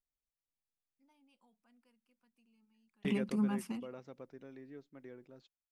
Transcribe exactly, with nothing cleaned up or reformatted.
नहीं नहीं, ओपन करके पतीले में ही ठीक है, तो करती हूँ फिर मैं एक फिर। बड़ा सा पतीला लीजिए, उसमें डेढ़ गिलास